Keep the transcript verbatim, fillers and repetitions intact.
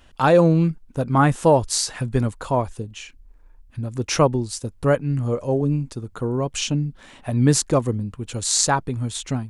I own that my thoughts have been of Carthage, and of the troubles that threaten her owing to the corruption and misgovernment which are sapping her strength.